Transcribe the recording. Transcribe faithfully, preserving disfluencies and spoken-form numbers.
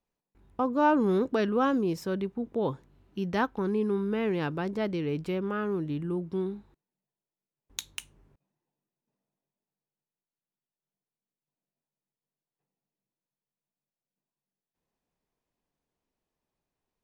Ọgọ́rùn-ún pẹ̀lú àmì ìsọdipúpọ̀, ìdá kan nínú mẹ́rin àbájáde rẹ̀ jẹ́ márùnlélógún.